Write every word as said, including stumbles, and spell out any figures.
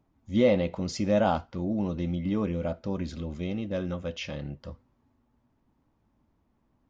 Viene considerato uno dei migliori oratori sloveni del Novecento.